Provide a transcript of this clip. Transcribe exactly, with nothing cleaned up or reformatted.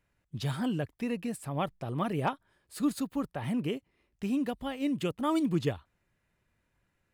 ᱡᱟᱦᱟᱱ ᱞᱟᱹᱠᱛᱤ ᱨᱮᱜᱮ ᱥᱟᱶᱟᱨ ᱛᱟᱞᱢᱟ ᱨᱮᱭᱟᱜ ᱥᱩᱨᱥᱩᱯᱩᱨ ᱛᱟᱦᱮᱱ ᱜᱮ ᱛᱤᱦᱤᱧ ᱜᱟᱯᱟ ᱤᱧ ᱡᱚᱛᱱᱟᱣ ᱤᱧ ᱵᱩᱡᱟ ᱾